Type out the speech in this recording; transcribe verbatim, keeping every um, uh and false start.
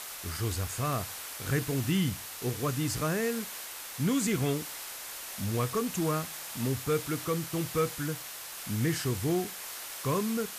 Josaphat répondit au roi d'Israël, « Nous irons, moi comme toi, mon peuple comme ton peuple, mes chevaux comme